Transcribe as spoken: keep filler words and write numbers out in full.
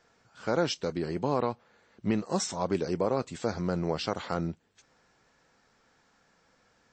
خرجت بعبارة من أصعب العبارات فهما وشرحا